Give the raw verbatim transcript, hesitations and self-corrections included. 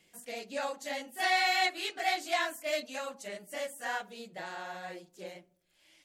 Dievčence, vy brežianske dievčence, sa vydajte.